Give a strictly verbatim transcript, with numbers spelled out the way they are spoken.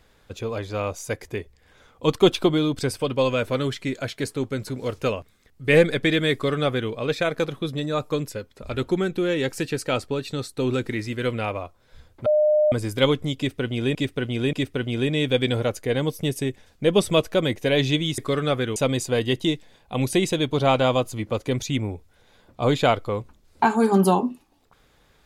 Začal až za sekty. Od kočkobylů přes fotbalové fanoušky až ke stoupencům Ortela. Během epidemie koronaviru ale Šárka trochu změnila koncept a dokumentuje, jak se česká společnost s touhle krizí vyrovnává. Na mezi zdravotníky v první linii, v první linii, v první linii ve Vinohradské nemocnici nebo s matkami, které živí z koronaviru sami své děti a musí se vypořádávat s výpadkem příjmů. Ahoj Šárko. Ahoj Honzo.